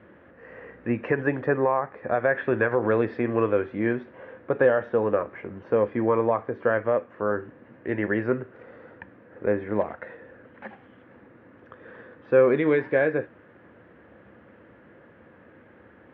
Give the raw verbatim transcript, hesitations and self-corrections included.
The Kensington lock, I've actually never really seen one of those used, but they are still an option. So if you want to lock this drive up for any reason, there's your lock. So anyways, guys, I